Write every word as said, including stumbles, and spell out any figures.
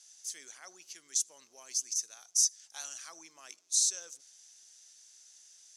through how we can respond wisely to that and how we might serve